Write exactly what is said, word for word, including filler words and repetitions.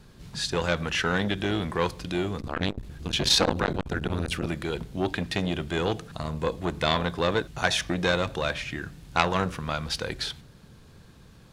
still have maturing to do and growth to do and learning. Let's just celebrate what they're doing. That's really good. We'll continue to build, um, but with Dominic Lovett, I screwed that up last year. I learned from my mistakes.